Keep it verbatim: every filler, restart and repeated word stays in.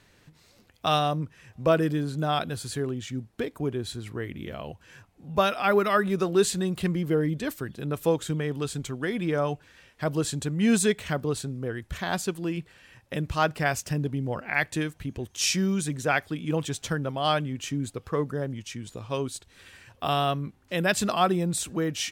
Um, but it is not necessarily as ubiquitous as radio. But I would argue the listening can be very different. And the folks who may have listened to radio have listened to music, have listened very passively, and podcasts tend to be more active. People choose exactly, you don't just turn them on, you choose the program, you choose the host. Um, and that's an audience which